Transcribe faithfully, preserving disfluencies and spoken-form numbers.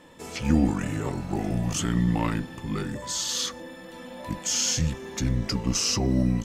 Fury arose in my place. It seeped into the soul